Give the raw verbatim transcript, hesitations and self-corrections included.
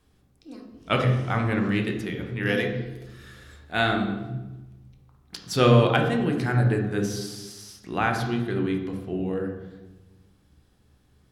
No. Okay, I'm going to read it to you. You ready? Um, so I think we kind of did this last week or the week before.